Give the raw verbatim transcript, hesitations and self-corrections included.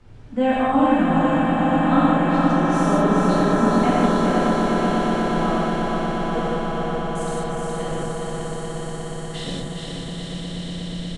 There are